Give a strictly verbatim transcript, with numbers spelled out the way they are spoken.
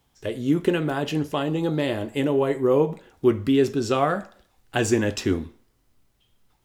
that you can imagine finding a man in a white robe would be as bizarre as in a tomb.